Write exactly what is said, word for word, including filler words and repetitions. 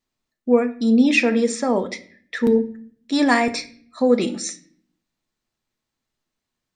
were initially sold to Gillette Holdings.